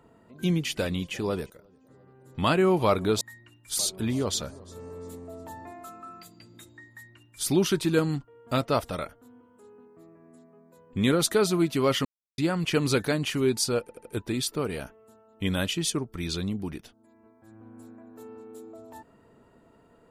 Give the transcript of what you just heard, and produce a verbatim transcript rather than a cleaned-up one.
и мечтаний человека. Марио Варгас с Льоса. Слушателям от автора. Не рассказывайте вашим друзьям, чем заканчивается эта история, иначе сюрприза не будет.